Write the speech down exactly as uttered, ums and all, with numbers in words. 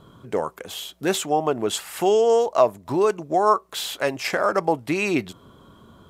Dorcas. This woman was full of good works and charitable deeds.